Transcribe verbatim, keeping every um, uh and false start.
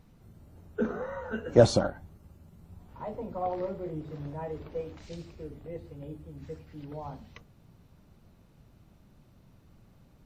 Yes, sir. I think all liberties in the United States ceased to exist in eighteen sixty-one.